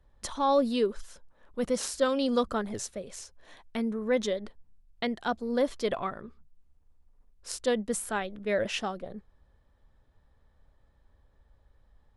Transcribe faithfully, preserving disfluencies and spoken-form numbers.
tall youth with a stony look on his face and rigid and uplifted arm, stood beside Vereshchagin.